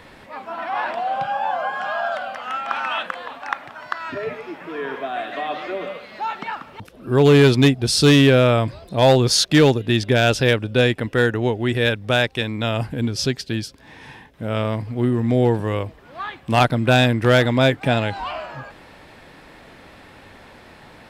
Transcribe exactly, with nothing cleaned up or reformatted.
Really is neat to see uh, all the skill that these guys have today compared to what we had back in uh, in the sixties. Uh, we were more of a knock them down, drag them out kind of